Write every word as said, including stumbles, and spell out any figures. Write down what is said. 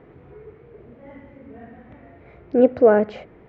не плачь